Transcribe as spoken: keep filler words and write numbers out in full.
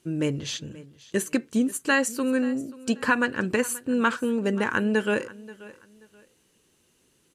Menschen. Es gibt Dienstleistungen, die kann man am besten machen, wenn der andere